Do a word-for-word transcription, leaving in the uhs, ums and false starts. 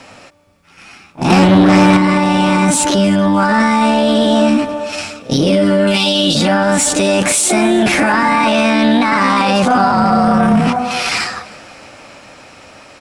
And when I ask you why, you raise your sticks and cry, and I fall.